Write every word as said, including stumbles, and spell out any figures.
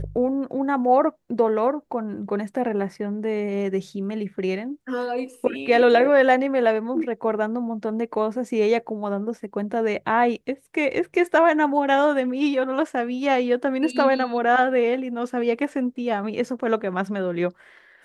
un, un amor, dolor con, con esta relación de, de Himmel y Frieren. Ay, Porque a lo largo sí. del anime la vemos recordando un montón de cosas y ella como dándose cuenta de, ay, es que, es que estaba enamorado de mí y yo no lo sabía y yo también estaba Sí. enamorada de él y no sabía qué sentía a mí. Eso fue lo que más me dolió.